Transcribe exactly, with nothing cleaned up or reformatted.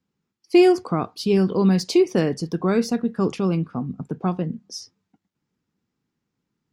Field crops yield almost two-thirds of the gross agricultural income of the province.